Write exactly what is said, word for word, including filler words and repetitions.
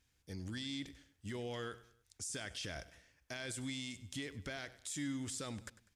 and read your Sack Chat. As we get back to some